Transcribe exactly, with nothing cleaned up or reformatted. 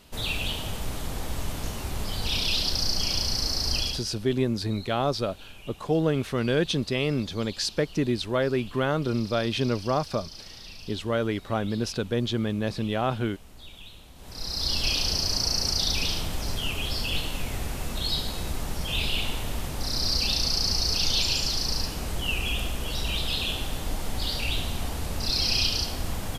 To civilians in Gaza are calling for an urgent end to an expected Israeli ground invasion of Rafah. Israeli Prime Minister Benjamin Netanyahu